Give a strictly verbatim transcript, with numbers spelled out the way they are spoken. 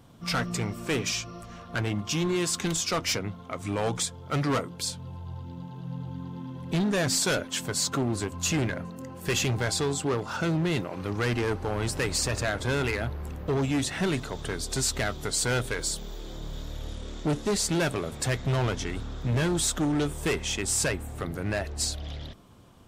attracting fish, and ingenious construction of logs and ropes. In their search for schools of tuna, fishing vessels will home in on the radio buoys they set out earlier, or use helicopters to scout the surface. With this level of technology, no school of fish is safe from the nets.